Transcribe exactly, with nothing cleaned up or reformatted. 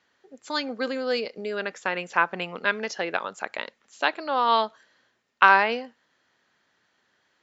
something really, really new and exciting is happening. I'm going to tell you that one second. Second of all, I